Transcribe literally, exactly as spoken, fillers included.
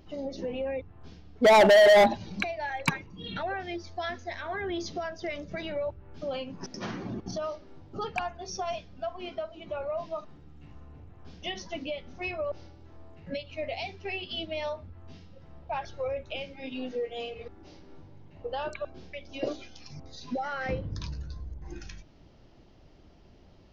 in this video. Yeah, but uh. Hey guys, I want to be sponsor. I want to be sponsoring for your Roblox. So click on the site w w w dot roblox just to get free Roblox. Make sure to enter your email, password, and your username. Without further ado, bye.